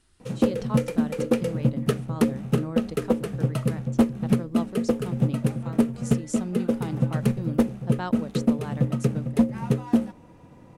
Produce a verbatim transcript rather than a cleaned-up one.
She had talked about it to Kinraid and her father in order to cover her regret that her lovers accompanied her father to see some new kind of harpoon about which the latter had spoken.